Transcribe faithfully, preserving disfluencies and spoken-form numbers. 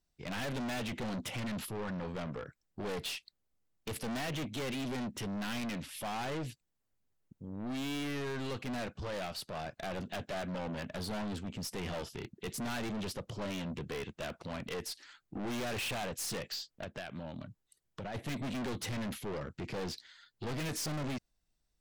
And I have the Magic going ten and four in November, which, if the Magic get even to nine and five, we're looking at a playoff spot at a, at that moment, as long as we can stay healthy. It's not even just a play-in debate at that point. It's, we got a shot at six at that moment. But I think we can go ten and four, because looking at some of these